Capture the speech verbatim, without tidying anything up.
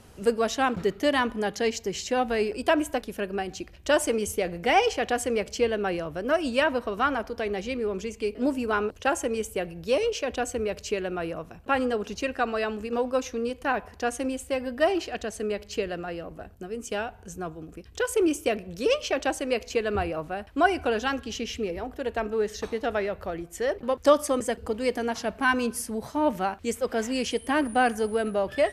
Wygłaszałam dytyramb na cześć teściowej i tam jest taki fragmencik. Czasem jest jak gęś, a czasem jak ciele majowe. No i ja wychowana tutaj na ziemi łomżyńskiej mówiłam, czasem jest jak gęś, a czasem jak ciele majowe. Pani nauczycielka moja mówi, Małgosiu, nie tak, czasem jest jak gęś, a czasem jak ciele majowe. No więc ja znowu mówię, czasem jest jak gęś, a czasem jak ciele majowe. Moje koleżanki się śmieją, które tam były z Trzepietowa i okolicy, bo to, co zakoduje ta nasza pamięć słuchowa, jest, okazuje się, tak bardzo głębokie,